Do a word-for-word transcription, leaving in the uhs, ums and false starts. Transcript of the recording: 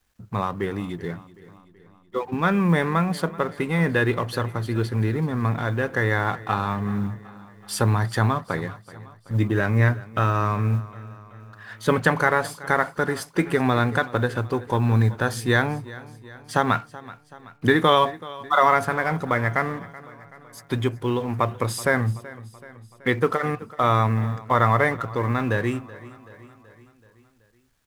melabeli gitu ya. Cuman memang sepertinya ya dari observasi gue sendiri memang ada kayak um, semacam apa ya, dibilangnya um, semacam karas- karakteristik yang melengkap pada satu komunitas yang sama. Jadi kalau orang-orang sana kan kebanyakan tujuh puluh empat persen itu kan um, orang-orang yang keturunan dari